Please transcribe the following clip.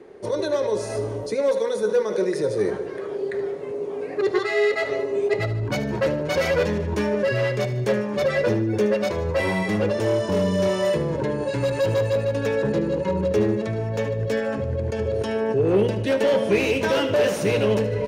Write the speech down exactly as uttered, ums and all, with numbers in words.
Continuamos, seguimos con este tema que dice así. Un tiempo fui campesino